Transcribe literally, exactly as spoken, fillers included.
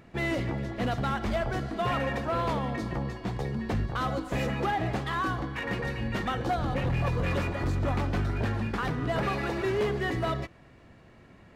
And about every thought of wrong, I would sweat it out. My love was just that strong. I never believed in love.